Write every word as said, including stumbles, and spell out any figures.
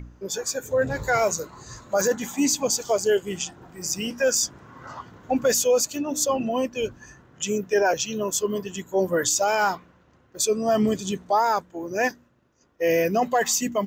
a não ser que você for na casa. Mas é difícil você fazer visitas com pessoas que não são muito de interagir, não são muito de conversar, a pessoa não é muito de papo, né? É, não participa